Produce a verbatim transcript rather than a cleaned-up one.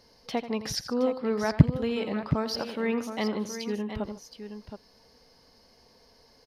Technic School grew rapidly in course offerings and in student pub.